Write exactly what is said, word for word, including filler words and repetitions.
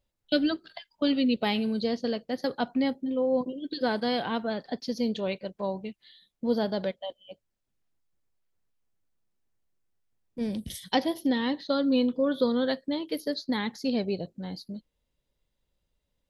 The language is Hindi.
सब लोग पता है, खोल भी नहीं पाएंगे, मुझे ऐसा लगता है सब अपने अपने लोग होंगे ना, तो ज्यादा आप अच्छे से एंजॉय कर पाओगे। वो ज्यादा बेटर है। हम्म। अच्छा, स्नैक्स और मेन कोर्स दोनों रखना है कि सिर्फ स्नैक्स ही हैवी रखना है इसमें?